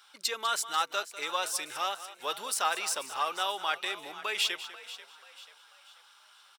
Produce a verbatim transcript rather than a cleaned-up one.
જેમાં સ્નાતક એવા સિન્હા વધુ સારી સંભાવનાઓ માટે મુંબઈ શિફ્ટ